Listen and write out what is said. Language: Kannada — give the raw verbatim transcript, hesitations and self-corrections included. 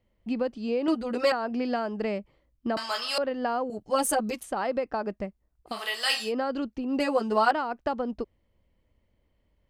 ಇವತ್ ಏನೂ ದುಡಿಮೆ ಆಗ್ಲಿಲ್ಲ ಅಂದ್ರೆ ನಮ್ ಮನೆಯೋರೆಲ್ಲ ಉಪವಾಸ ಬಿದ್ದು ಸಾಯ್ಬೇಕಾಗತ್ತೆ. ಅವ್ರೆಲ್ಲ ಏನಾದ್ರೂ ತಿಂದೇ ಒಂದ್ ವಾರ ಆಗ್ತಾ ಬಂತು.